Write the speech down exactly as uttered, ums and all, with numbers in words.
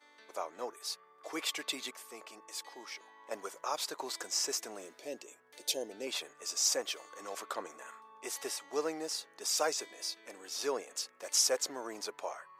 without notice. Quick strategic thinking is crucial, and with obstacles consistently impending, determination is essential in overcoming them. It's this willingness, decisiveness, and resilience that sets Marines apart.